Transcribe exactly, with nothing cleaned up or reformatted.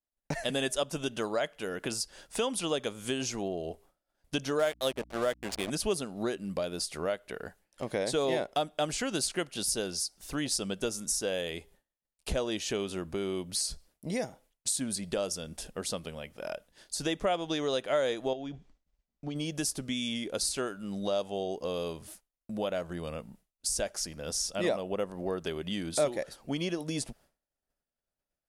and then it's up to the director, because films are like a visual, the direct like a director's game. This wasn't written by this director. Okay. So yeah. I'm I'm sure the script just says threesome. It doesn't say Kelly shows her boobs. Yeah. Susie doesn't, or something like that. So they probably were like, all right, well, we we need this to be a certain level of whatever you want to, sexiness. I don't yeah. know, whatever word they would use. So okay. we need at least